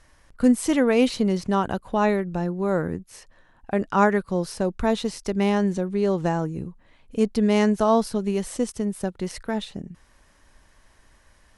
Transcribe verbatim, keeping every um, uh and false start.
Consideration is not acquired by words. An article so precious demands a real value. It demands also the assistance of discretion.